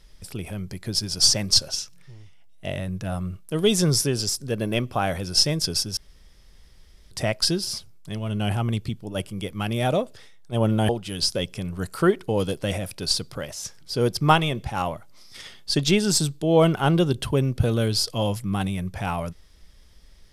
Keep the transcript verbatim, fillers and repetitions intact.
him because there's a census. Mm. And um, the reasons there's a, that an empire has a census is taxes. They want to know how many people they can get money out of. And they want to know soldiers they can recruit or that they have to suppress. So it's money and power. So Jesus is born under the twin pillars of money and power.